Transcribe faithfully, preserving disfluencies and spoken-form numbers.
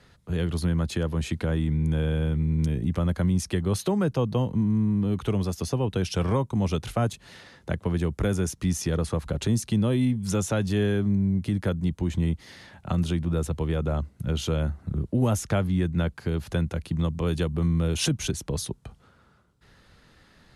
jak rozumiem, Macieja Wąsika i, i pana Kamińskiego. Z tą metodą, którą zastosował, to jeszcze rok może trwać, tak powiedział prezes PiS Jarosław Kaczyński. No i w zasadzie kilka dni później Andrzej Duda zapowiada, że ułaskawi jednak w ten taki, no powiedziałbym, szybszy sposób.